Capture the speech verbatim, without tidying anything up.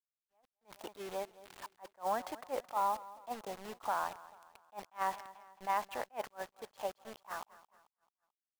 Mister Edith, I go into Pitfall, and then you cry, and ask Master Edward to take me out.